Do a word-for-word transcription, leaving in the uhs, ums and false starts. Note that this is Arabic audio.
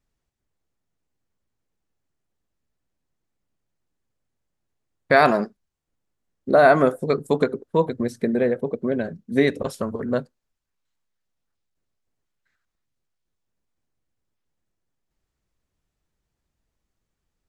فعلا. لا يا عم، فوقك فوقك فوقك من اسكندريه، فوقك منها زيت اصلا كلها.